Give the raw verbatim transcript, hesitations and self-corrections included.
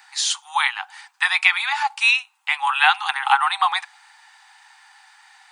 Venezuela. Desde que vives aquí en Orlando, anónimamente...